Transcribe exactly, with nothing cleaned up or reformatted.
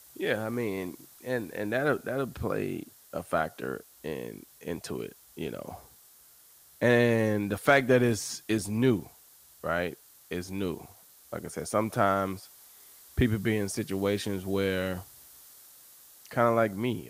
Yeah, I mean, and and that'll that'll play a factor in into it, you know. And the fact that it's is new, right? Is new. Like I said, sometimes people be in situations where kind of like me,